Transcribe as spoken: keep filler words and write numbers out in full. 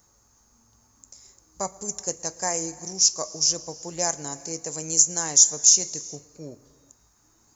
попытка такая игрушка уже популярна а ты этого не знаешь вообще ты ку ку